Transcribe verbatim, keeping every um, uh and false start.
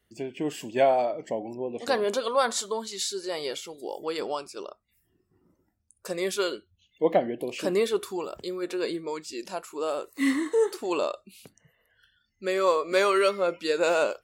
就就暑假找工作的时候。我感觉这个乱吃东西事件也是我，我也忘记了，肯定是，我感觉都是，肯定是吐了，因为这个 emoji 它除了吐了，没有没有任何别的